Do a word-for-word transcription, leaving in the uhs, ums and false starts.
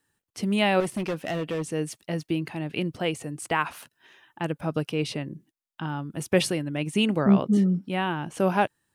To me, I always think of editors as as being kind of in place and staff at a publication, um, especially in the magazine world. Mm-hmm. Yeah. So how